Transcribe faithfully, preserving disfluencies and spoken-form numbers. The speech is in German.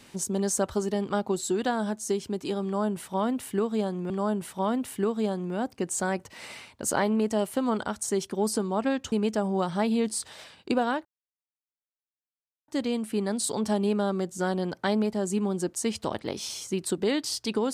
Ministerpräsident Markus Söder hat sich mit ihrem neuen Freund Florian, neuen Freund Florian Mörth gezeigt. Das ein Meter fünfundachtzig große Model, drei Meter hohe High Heels, überragte den Finanzunternehmer mit seinen ein Meter siebenundsiebzig deutlich. Sie zu Bild, die größte